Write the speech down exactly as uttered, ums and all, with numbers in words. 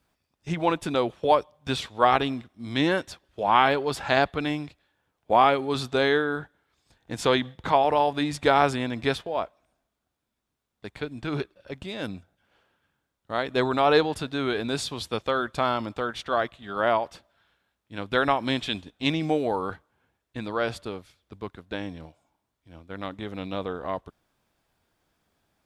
he wanted to know what this writing meant, why it was happening, why it was there. And so he called all these guys in, and guess what? They couldn't do it again, right? They were not able to do it, and this was the third time, and third strike, you're out. You know, they're not mentioned anymore in the rest of the book of Daniel. You know, they're not given another opportunity.